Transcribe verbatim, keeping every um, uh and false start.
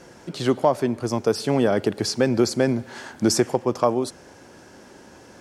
qui, je crois, a fait une présentation il y a quelques semaines, deux semaines, de ses propres travaux.